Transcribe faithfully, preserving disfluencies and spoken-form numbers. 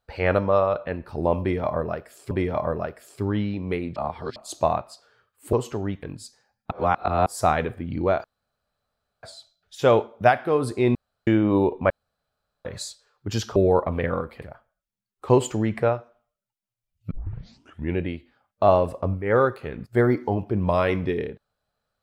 Panama and Colombia are like three, are like three major uh, spots for Costa Ricans outside of the U S. So that goes into my place, which is Core America. Costa Rica, community of Americans, very open-minded,